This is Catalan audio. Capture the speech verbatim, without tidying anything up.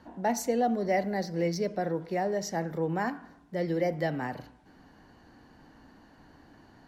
Va ser la moderna església parroquial de Sant Romà de Lloret de Mar.